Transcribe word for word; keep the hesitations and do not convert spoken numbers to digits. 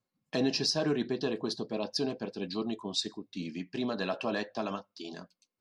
È necessario ripetere questa operazione per tre giorni consecutivi, prima della toilette alla mattina.